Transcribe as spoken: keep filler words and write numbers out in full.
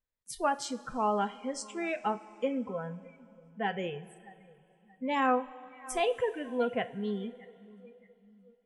It's what you call a history of England, that is. Now, take a good look at me.